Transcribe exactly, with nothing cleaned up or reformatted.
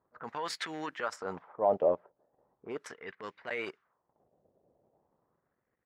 compose two just in front of it. It will play